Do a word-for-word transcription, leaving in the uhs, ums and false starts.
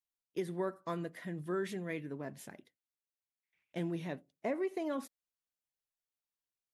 is work on the conversion rate of the website. And we have everything else